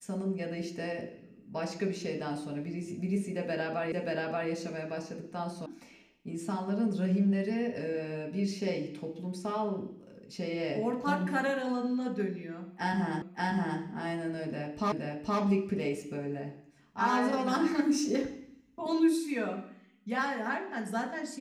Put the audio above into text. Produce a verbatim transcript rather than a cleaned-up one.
sanım ya da işte başka bir şeyden sonra birisi, birisiyle beraber beraber yaşamaya başladıktan sonra insanların rahimleri bir şey toplumsal şeye ortak karar alanına dönüyor. Aha, aha, aynen öyle. Public place böyle. Ağzı olan şey konuşuyor. Yani harbiden zaten şey